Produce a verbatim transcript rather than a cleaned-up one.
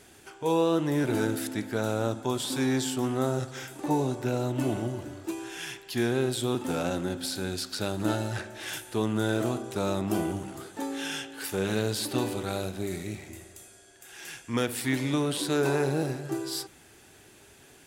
Ονειρεύτηκα πως ήσουνα κοντά μου και ζωντάνεψες ξανά τον έρωτά μου. Χθες το βράδυ με φιλούσες